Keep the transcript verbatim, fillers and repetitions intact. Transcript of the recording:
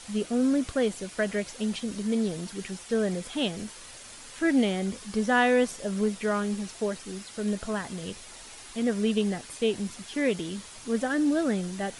the only place of Frederick's ancient dominions which was still in his hands, Ferdinand, desirous of withdrawing his forces from the Palatinate, and of leaving that state in security, was unwilling that